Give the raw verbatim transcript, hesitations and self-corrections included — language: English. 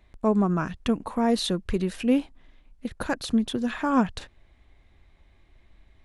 Oh, Mama, don't cry so pitifully. It cuts me to the heart.